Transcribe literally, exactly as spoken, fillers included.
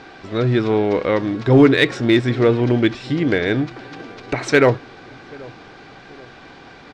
Ne, hier so ähm, Golden Axe mäßig oder so, nur mit He-Man. Das wäre doch